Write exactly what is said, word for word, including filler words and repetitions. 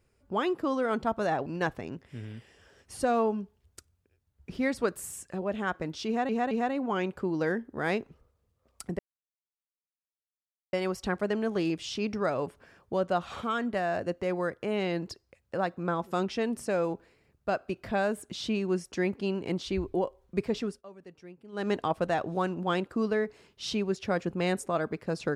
Wine cooler on top of that, nothing. Mm-hmm. So here's what's what happened. She had a, had a, had a wine cooler, right? And then it was time for them to leave. She drove. Well, the Honda that they were in like malfunctioned. So, but because she was drinking and she, well, because she was over the drinking limit off of that one wine cooler, she was charged with manslaughter because her